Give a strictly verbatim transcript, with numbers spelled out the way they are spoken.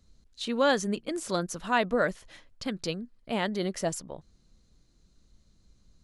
She was, in the insolence of high birth, tempting and inaccessible.